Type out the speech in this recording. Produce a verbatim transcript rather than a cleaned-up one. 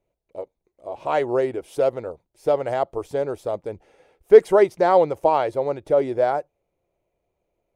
a, a high rate of seven or seven and a half percent or something. Fixed rates now in the fives. I want to tell you that.